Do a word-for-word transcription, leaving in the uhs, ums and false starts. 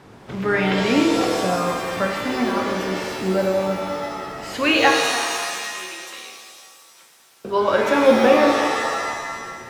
brandy. So first thing I got was this little sweet ass. Well, it's a little bear.